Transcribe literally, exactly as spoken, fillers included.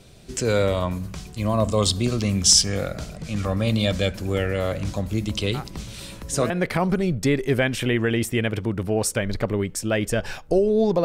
Um, in one of those buildings uh, in Romania that were uh, in complete decay. So, and the company did eventually release the inevitable divorce statement a couple of weeks later. All